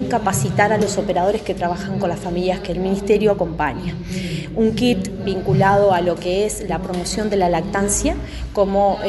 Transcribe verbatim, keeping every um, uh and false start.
Capacitar a los operadores que trabajan con las familias que el Ministerio acompaña. Un kit vinculado a lo que es la promoción de la lactancia como